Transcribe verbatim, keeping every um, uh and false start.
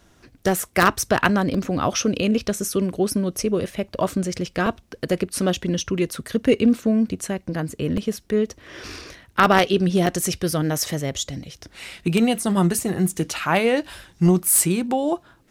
Das gab es bei anderen Impfungen auch schon ähnlich, dass es so einen großen Nocebo-Effekt offensichtlich gab. Da gibt es zum Beispiel eine Studie zur Grippeimpfung, die zeigt ein ganz ähnliches Bild. Aber eben hier hat es sich besonders verselbstständigt. Wir gehen jetzt noch mal ein bisschen ins Detail. Nocebo,